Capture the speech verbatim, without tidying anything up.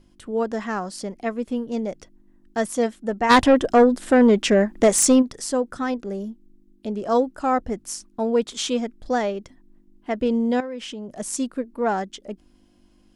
toward the house and everything in it, as if the battered old furniture that seemed so kindly, and the old carpets on which she had played, had been nourishing a secret grudge